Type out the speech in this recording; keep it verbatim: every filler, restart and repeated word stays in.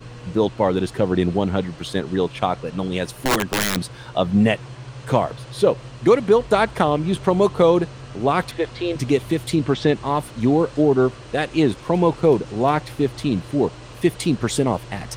Built Bar that is covered in one hundred percent real chocolate and only has four grams of net carbs. So go to built dot com, use promo code locked fifteen to get fifteen percent off your order. That is promo code locked fifteen for fifteen percent off at